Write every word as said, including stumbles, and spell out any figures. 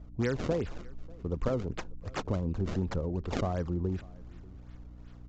"We are safe, for the present," exclaimed Jacinto with a sigh of relief.